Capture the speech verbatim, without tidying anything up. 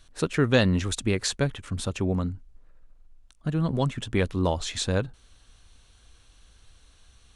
Such revenge was to be expected from such a woman. "I do not want you to be at a loss," she said.